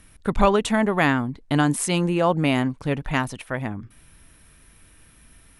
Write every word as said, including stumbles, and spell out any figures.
Cropole turned around, and on seeing the old man, cleared a passage for him.